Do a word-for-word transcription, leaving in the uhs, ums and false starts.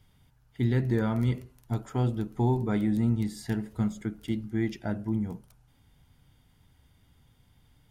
He led the army across the Po by using his self-constructed bridge at Bugno.